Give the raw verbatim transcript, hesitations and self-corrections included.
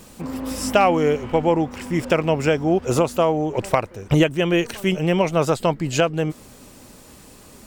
Stały poboru krwi w Tarnobrzegu został otwarty. Jak wiemy, krwi nie można zastąpić żadnym